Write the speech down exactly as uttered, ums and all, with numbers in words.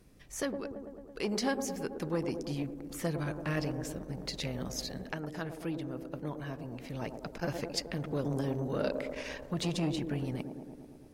So in terms of the, the way that you said about adding something to Jane Austen and the kind of freedom of, of not having, if you like, a perfect and well-known work, what do you do? Do you bring in